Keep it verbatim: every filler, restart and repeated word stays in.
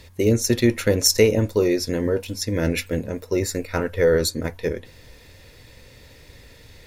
The institute trains state employees in emergency management and police and counter-terrorism activities.